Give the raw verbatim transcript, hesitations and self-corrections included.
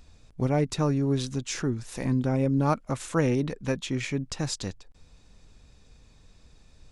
What I tell you is the truth, and I am not afraid that you should test it.